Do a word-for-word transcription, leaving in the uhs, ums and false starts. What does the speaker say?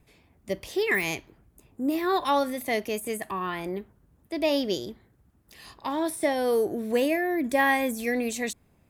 the parent, now all of the focus is on the baby. Also, where does your nutrition